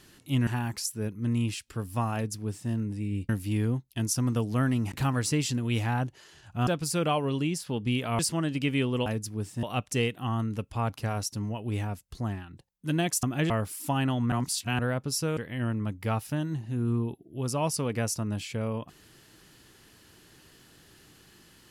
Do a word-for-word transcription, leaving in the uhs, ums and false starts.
inner hacks that Manish provides within the interview and some of the learning conversation that we had. Uh, this episode I'll release will be our, I just wanted to give you a little update on the podcast and what we have planned. The next, um, our final Matter episode, Aaron McGuffin, who was also a guest on this show.